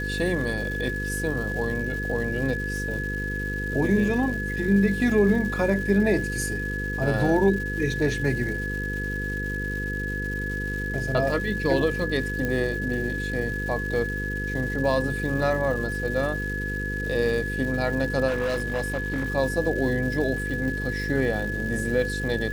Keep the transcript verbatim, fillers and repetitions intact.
şey mi, etkisi mi? Oyuncu oyuncunun etkisi. Oyuncunun filmdeki rolün karakterine etkisi. Hani He. doğru eşleşme gibi. Mesela ya tabii ki o da çok etkili bir şey, faktör. Çünkü bazı filmler var mesela. E, film her ne kadar biraz vasat gibi kalsa da oyuncu o filmi taşıyor yani. Diziler içine geçiyor.